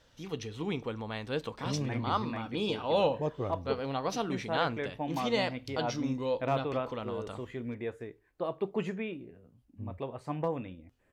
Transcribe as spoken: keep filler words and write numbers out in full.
Gesù in quel momento, ho detto caspita, mamma mia, oh, è una cosa allucinante. Infine aggiungo una piccola nota. Social media से तो अब तो कुछ भी मतलब असंभव नहीं है.